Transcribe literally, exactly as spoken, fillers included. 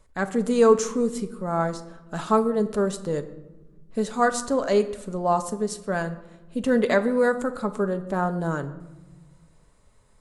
After thee, O truth, he cries, I hungered and thirsted. His heart still ached for the loss of his friend. He turned everywhere for comfort and found none.